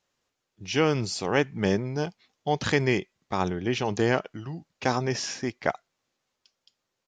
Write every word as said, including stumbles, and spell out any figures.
John's Redmen entraîné par le légendaire Lou Carnesecca.